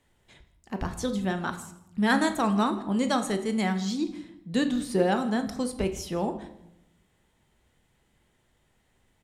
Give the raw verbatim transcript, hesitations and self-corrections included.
à partir du vingt mars. Mais en attendant, on est dans cette énergie de douceur, d'introspection.